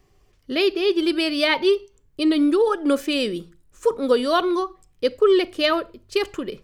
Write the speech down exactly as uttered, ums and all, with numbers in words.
leyɗeji Liberia ɗi ina njoɗi no feewi fuɗgo yotgo e kulle kewɗe certuɗe